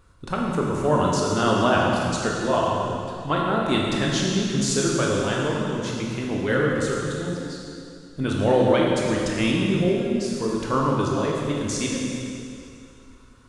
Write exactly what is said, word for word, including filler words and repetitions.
The time for performance has now lapsed in strict law, but might not the intention be considered by the landowner when she became aware of the circumstances, and his moral right to retain the holdings for the term of his life be conceded?